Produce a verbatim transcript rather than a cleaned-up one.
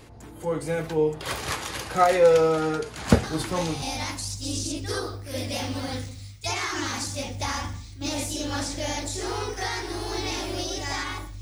For example, Kaya was from...